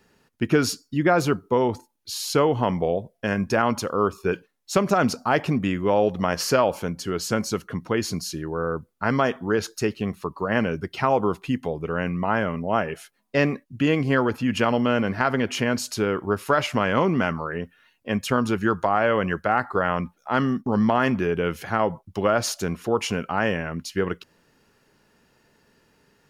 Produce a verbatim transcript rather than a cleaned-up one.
because you guys are both so humble and down to earth that sometimes I can be lulled myself into a sense of complacency where I might risk taking for granted the caliber of people that are in my own life. And being here with you gentlemen and having a chance to refresh my own memory in terms of your bio and your background, I'm reminded of how blessed and fortunate I am to be able to